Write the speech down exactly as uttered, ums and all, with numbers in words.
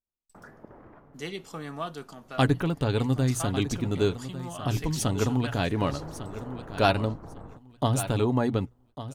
അടുക്കള തകർന്നതായി സങ്കല്പിക്കുന്നത് അല്പം സങ്കടമുള്ള കാര്യമാണ്. കാരണം ആ സ്ഥലവുമായി ബന്ധ